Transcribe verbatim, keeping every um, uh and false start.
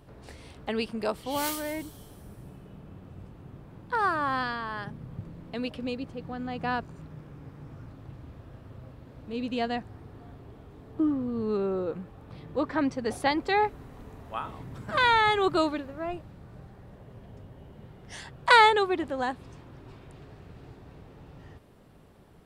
And we can go forward. Ah. And we can maybe take one leg up. Maybe the other. Ooh. We'll come to the center. Wow. And we'll go over to the right. And over to the left.